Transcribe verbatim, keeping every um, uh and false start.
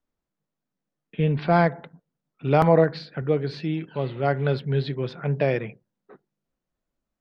In fact, Lamoureux's advocacy for Wagner's music was untiring.